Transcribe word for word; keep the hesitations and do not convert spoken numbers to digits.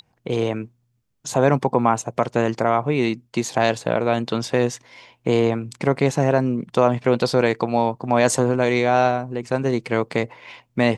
em, saber un poco más aparte del trabajo y distraerse, ¿verdad? Entonces, em, creo que esas eran todas mis preguntas sobre cómo, cómo voy a hacer la brigada, Alexander, y creo que me